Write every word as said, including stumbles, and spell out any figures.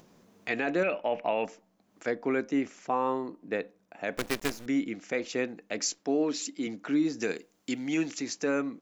Another of our faculty found that Hepatitis B infection exposure increased the immune system